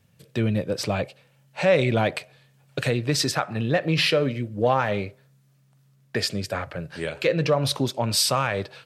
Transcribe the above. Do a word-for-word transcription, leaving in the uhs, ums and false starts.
doing it that's like, hey, like, okay, this is happening. Let me show you why this needs to happen. Yeah. Getting the drama schools on side